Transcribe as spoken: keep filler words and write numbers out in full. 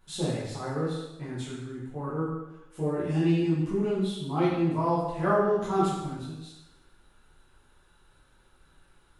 say, Cyrus, answered the reporter, for any imprudence might involve terrible consequences.